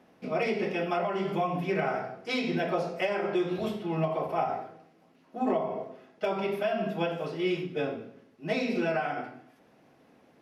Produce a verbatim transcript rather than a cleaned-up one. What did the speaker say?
A réteken már alig van virág, égnek az erdők, pusztulnak a fák. Uram, te, akit fent vagy az égben, nézd le ránk,